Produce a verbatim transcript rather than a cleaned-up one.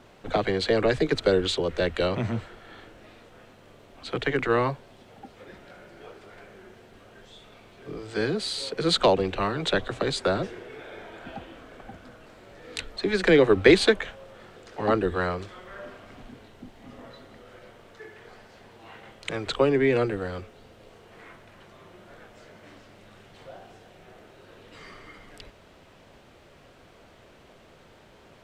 copying his hand, but I think it's better just to let that go. Mm-hmm. So take a draw. This is a Scalding Tarn. Sacrifice that. See if he's going to go for basic or underground. And it's going to be an underground.